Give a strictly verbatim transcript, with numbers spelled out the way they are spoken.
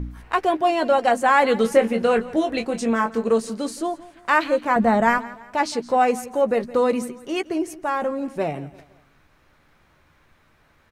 A campanha do agasalho do servidor público de Mato Grosso do Sul arrecadará cachecóis, cobertores, itens para o inverno.